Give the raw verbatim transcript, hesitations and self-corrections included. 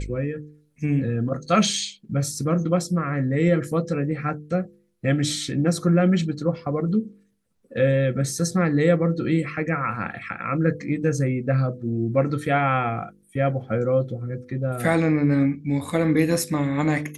شويه. امم. آه، ما رحتش، بس برضو بسمع اللي هي الفتره دي حتى، يعني مش الناس كلها مش بتروحها برضو. آه، بس اسمع اللي هي برضو ايه حاجه ع- عامله كده زي دهب، وبرضو فيها فيها بحيرات وحاجات كده. فعلا انا مؤخرا بقيت اسمع عنها